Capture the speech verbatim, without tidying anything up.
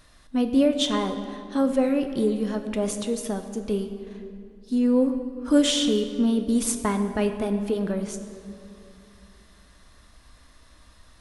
My dear child, how very ill you have dressed yourself today. You, whose shape may be spanned by ten fingers,